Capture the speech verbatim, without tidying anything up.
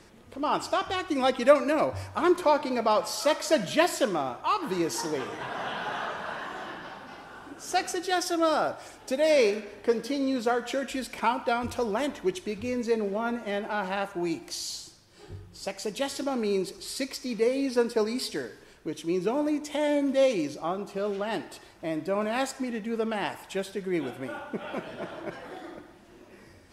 Come on, stop acting like you don't know. I'm talking about sexagesima, obviously. Sexagesima. Today continues our church's countdown to Lent, which begins in one and a half weeks. Sexagesima means sixty days until Easter, which means only ten days until Lent. And don't ask me to do the math, just agree with me.